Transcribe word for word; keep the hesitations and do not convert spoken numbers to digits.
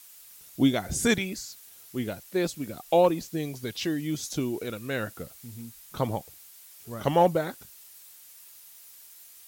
We got cities. We got this. We got all these things that you're used to in America. Mm-hmm. Come home. Right. Come on back.